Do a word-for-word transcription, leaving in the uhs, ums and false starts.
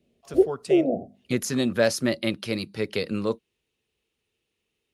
to fourteen. It's an investment in Kenny Pickett, and look